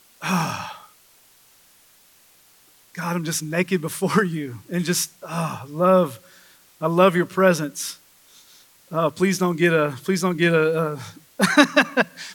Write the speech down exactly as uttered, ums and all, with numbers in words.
oh, God, I'm just naked before you. And just, oh, love, I love your presence. Uh, please don't get a, please don't get a, a